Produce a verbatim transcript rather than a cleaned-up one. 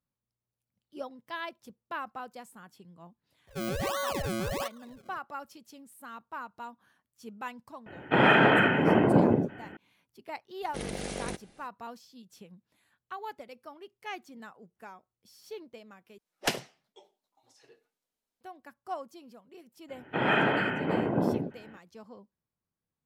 用价一百包才三千五，两百包七千，三百包一万空五，这是最后一代。即个以后就是加一百包四千。啊，我伫咧讲，你价钱若有够，性地嘛加。当甲顾正常，你即、這個即、這個即、這個性地嘛就好。